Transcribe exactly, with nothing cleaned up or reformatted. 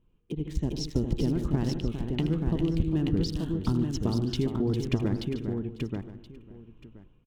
It accepts both Democratic and Republican members on its volunteer board of directors.